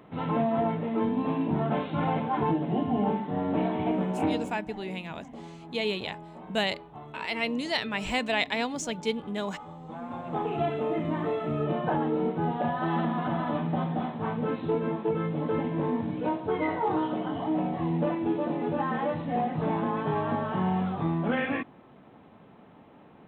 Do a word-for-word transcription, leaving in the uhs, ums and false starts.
You're the five people you hang out with. Yeah, yeah, yeah. But, and I knew that in my head, but I, I almost like didn't know.